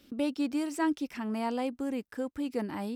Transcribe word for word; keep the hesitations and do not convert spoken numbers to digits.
बे गिदिर जांखिखांनायालाय बोरैखो फैगोन आइ.